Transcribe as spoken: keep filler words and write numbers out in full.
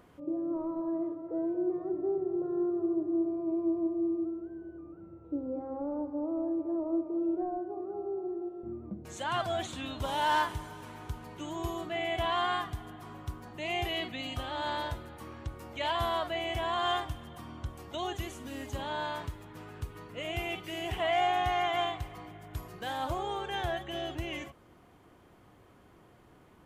शाबोशुबा तू मेरा, तेरे बिना क्या मेरा, दो जिस्म जा एक है, ना होना कभी।